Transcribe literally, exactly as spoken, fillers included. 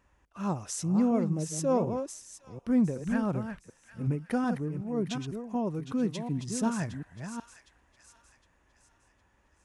Ah, Senor Mazoas, bring the powder, and may God reward you with all the good you can desire.